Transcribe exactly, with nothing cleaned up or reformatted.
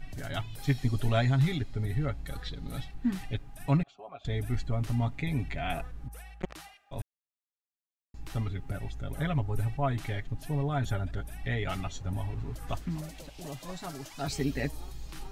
Ja, ja sitten niinku tulee ihan hillittömiä hyökkäyksiä myös. Hmm. Et onneksi Suomessa ei pysty antamaan kenkää tämmöisillä perusteella. Elämä voi tehdä vaikeaksi, mutta Suomen lainsäädäntö ei anna sitä mahdollisuutta. No, ulos voi savustaa silti, että